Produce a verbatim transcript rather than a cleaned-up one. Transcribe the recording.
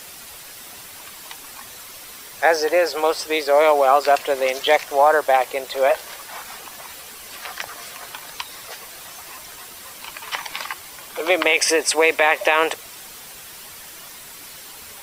As it is, most of these oil wells, after they inject water back into it, if it makes its way back down to